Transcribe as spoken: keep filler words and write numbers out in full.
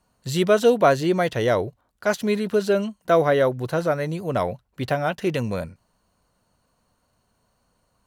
जिबाजौ बाजि मायथाइयाव काश्मीरीफोरजों दावहायाव बुथारजानायनि उनाव बिथाङा थैदोंमोन।